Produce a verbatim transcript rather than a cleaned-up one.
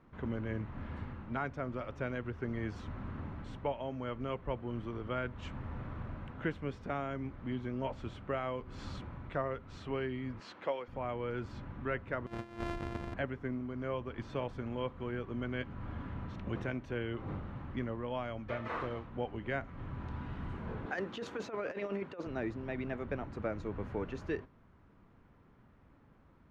coming in. Nine times out of ten everything is spot on. We have no problems with the veg. Christmas time, we're using lots of sprouts, carrots, swedes, cauliflowers, red cabbage, everything we know that is sourcing locally at the minute. We tend to, you know, rely on Ben for what we get. And just for someone, anyone who doesn't know, who's maybe never been up to Burnsville before, just to